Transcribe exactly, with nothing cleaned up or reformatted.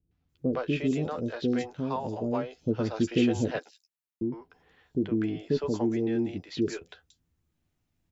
But she did not explain how or why her suspicion had to be so conveniently dispelled.